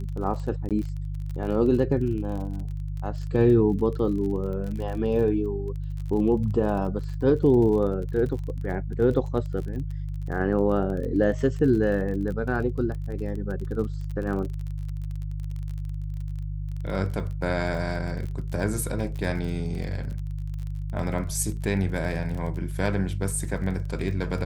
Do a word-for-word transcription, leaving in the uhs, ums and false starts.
في العصر الحديث. يعني الراجل ده كان آه، عسكري وبطل ومعماري و... ومبدع، بس طريقته طريقته خ- يعني بطريقته الخاصة، فاهم؟ يعني هو الأساس اللي اللي بنى عليه كل حاجة، يعني بعد كده بس التاني عمل. آه طب آه كنت عايز أسألك يعني آه، عن رمسيس التاني بقى. يعني هو بالفعل مش بس كمل الطريق اللي بدأ